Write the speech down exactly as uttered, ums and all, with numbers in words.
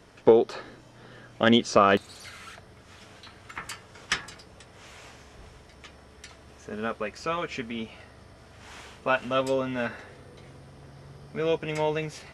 bolt on each side. Set it up like so. It should be flat and level in the wheel opening moldings.